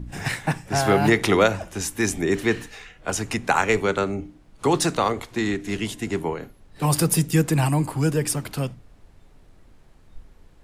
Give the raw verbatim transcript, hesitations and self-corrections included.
Das war mir klar, dass das nicht wird. Also Gitarre war dann Gott sei Dank die, die richtige Wahl. Du hast ja zitiert den Hanon Kur, der gesagt hat,